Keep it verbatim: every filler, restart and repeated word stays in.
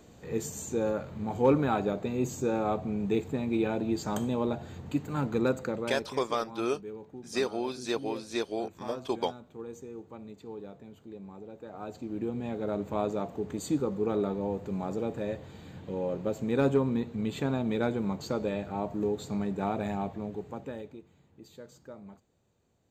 इस माहौल में आ जाते हैं। इस आप देखते हैं कि यार ये सामने वाला कितना गलत कर रहा है। quatre-vingt-deux zéro zéro zéro Montauban। थोड़े से ऊपर नीचे हो जाते हैं, उसके लिए माजरत है। आज की वीडियो में अगर अल्फाज आपको किसी का बुरा लगा हो तो माजरत है। और बस मेरा जो मिशन है, मेरा जो मकसद है, आप लोग समझदार हैं, आप लोगों को पता है कि इस शख्स का मकसद